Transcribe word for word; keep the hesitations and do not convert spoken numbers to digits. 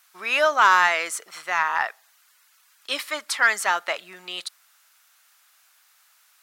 realize that if it turns out that you need